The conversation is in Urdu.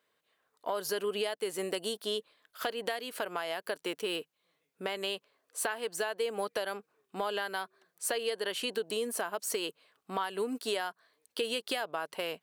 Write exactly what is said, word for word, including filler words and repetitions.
اور ضروریات زندگی کی خریداری فرمایا کرتے تھے۔ میں نے صاحبزادے محترم مولانا سید رشید الدین صاحب سے معلوم کیا کہ یہ کیا بات ہے۔